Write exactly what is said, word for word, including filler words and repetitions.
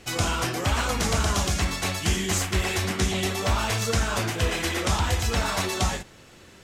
Round, round, round, you spin me right round, baby, right round like